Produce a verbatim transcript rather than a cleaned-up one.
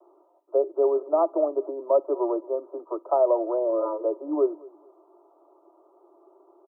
that there was not going to be much of a redemption for Kylo Ren, that he was